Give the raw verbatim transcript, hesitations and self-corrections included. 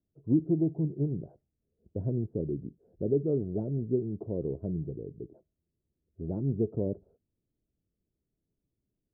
رو تو بکن اون بر. به همین سادگی. و بذار رمز این کار رو همینجا بهت بگم. رمز کار